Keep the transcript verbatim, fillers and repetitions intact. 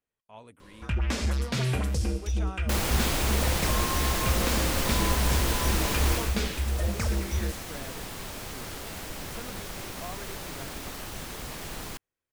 all agree. Everyone switch on. New Year's spread. Some of you may already be